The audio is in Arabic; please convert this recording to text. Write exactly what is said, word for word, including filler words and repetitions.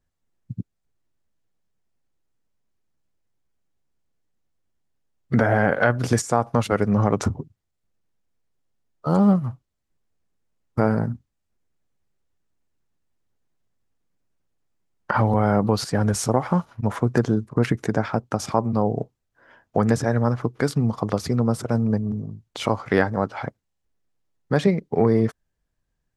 ده قبل الساعة اتناشر النهاردة. اه. ف- هو بص، يعني الصراحة المفروض البروجكت ده حتى أصحابنا و... والناس اللي معانا في القسم مخلصينه مثلا من شهر يعني ولا حاجة. ماشي.